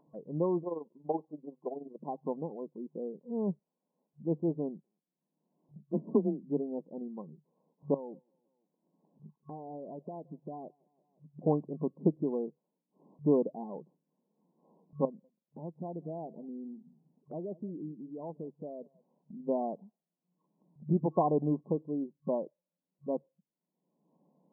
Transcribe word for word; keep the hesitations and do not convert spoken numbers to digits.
Right? And those are mostly just going to the Pac twelve network where you say, eh, this isn't, this isn't getting us any money. So, I, I thought that that point in particular stood out. But outside of that, I mean, I guess he, he also said that people thought it moved quickly, but that's